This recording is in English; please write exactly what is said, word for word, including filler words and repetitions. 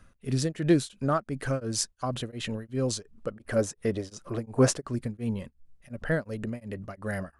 It is introduced not because observation reveals it, but because it is linguistically convenient and apparently demanded by grammar.